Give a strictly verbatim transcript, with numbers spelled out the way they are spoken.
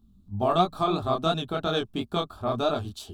ବଡ଼ଖଲ୍ ହ୍ରଦ ନିକଟରେ ପିକକ୍ ହ୍ରଦ ରହିଛି।